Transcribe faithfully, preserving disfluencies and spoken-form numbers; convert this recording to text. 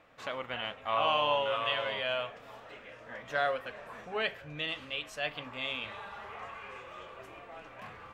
That would have been it. Oh, oh no. There we go. Right. Jar with a quick minute and eight second game.